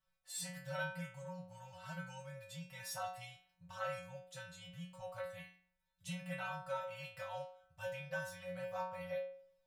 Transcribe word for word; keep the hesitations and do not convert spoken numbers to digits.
سکھ دھرم کے گرو گرو ہر گوبند جی کے ساتھی بھائی روپ چند جی بھی کھوکھر تھے، جن کے نام کا ایک گاؤں بھٹنڈا ضلع میں واقع ہے۔